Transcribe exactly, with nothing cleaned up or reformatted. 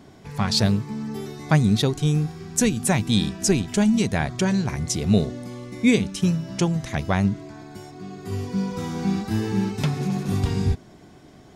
发声。欢迎收听最在地、最专业的专栏节目《乐听中台湾》。